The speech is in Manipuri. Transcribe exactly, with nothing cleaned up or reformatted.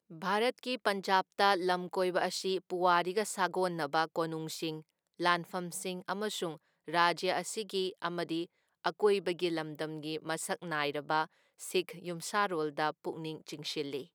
ꯚꯥꯔꯠꯀꯤ ꯄꯟꯖꯥꯕꯇ ꯂꯝꯀꯣꯏꯕ ꯑꯁꯤ ꯄꯨꯋꯥꯔꯤꯒ ꯁꯥꯒꯣꯟꯅꯕ ꯀꯣꯅꯨꯡꯁꯤꯡ, ꯂꯥꯟꯐꯝꯁꯤꯡ ꯑꯃꯁꯨꯡ ꯔꯥꯖ꯭ꯌ ꯑꯁꯤꯒꯤ ꯑꯃꯗꯤ ꯑꯀꯣꯏꯕꯒꯤ ꯂꯝꯗꯝꯒꯤ ꯃꯁꯛ ꯅꯥꯏꯔꯕ ꯁꯤꯈ ꯌꯨꯝꯁꯥꯔꯣꯜꯗ ꯄꯨꯛꯅꯤꯡ ꯆꯤꯡꯁꯤꯜꯂꯤ꯫